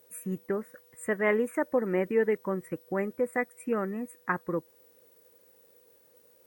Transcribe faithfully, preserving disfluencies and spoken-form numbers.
Citos se realiza por medio de consecuentes acciones a propósito.